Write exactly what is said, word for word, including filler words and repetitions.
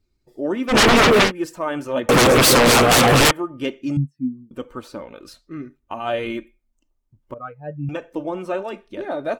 or even in previous times that I play Persona, I never get into the Personas. Mm. I, but I hadn't met the ones I liked yet. Yeah, that